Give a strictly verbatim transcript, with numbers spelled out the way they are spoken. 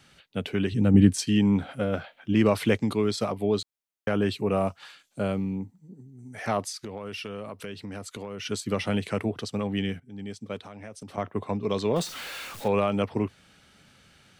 natürlich in der Medizin äh, Leberfleckengröße, ab wo ist gefährlich oder ähm, Herzgeräusche, ab welchem Herzgeräusch ist die Wahrscheinlichkeit hoch, dass man irgendwie in den nächsten drei Tagen Herzinfarkt bekommt oder sowas. Oder in der Produktion